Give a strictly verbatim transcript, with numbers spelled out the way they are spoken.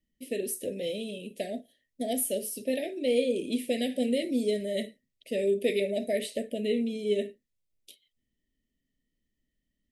mamíferos também e tal. Nossa, eu super amei. E foi na pandemia, né? Que eu peguei uma parte da pandemia.